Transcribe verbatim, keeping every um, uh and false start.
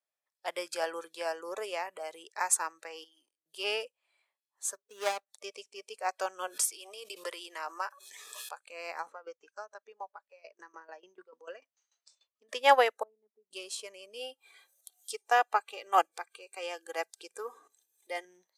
ada jalur-jalur ya dari A sampai G. Setiap titik-titik atau nodes ini diberi nama pakai alphabetical, tapi mau pakai nama lain juga boleh. Intinya waypoint navigation ini kita pakai node, pakai kayak grab gitu, dan